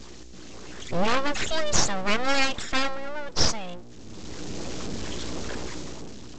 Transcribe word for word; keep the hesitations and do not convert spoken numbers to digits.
Я вас слышу, вы мне экзамен лучший.